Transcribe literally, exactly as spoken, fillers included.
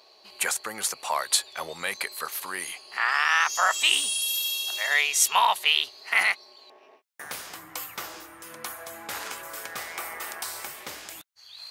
Just bring us the parts, and we'll make it for free. Ah, for a fee. A very small fee.